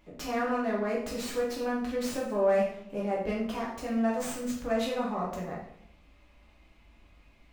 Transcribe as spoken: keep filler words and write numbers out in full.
A town on their way to Switzerland through Savoy, it had been Captain Levison's pleasure to halt in it.